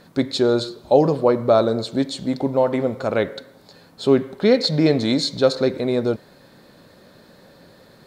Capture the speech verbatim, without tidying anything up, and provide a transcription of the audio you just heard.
pictures out of white balance which we could not even correct. So it creates D N Gs just like any other.